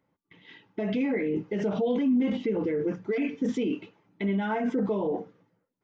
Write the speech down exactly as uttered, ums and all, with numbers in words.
Bagheri is a holding midfielder with great physique and an eye for goal.